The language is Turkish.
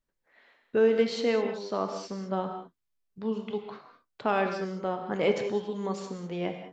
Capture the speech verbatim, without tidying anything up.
Böyle şey olsa aslında buzluk tarzında hani et bozulmasın diye.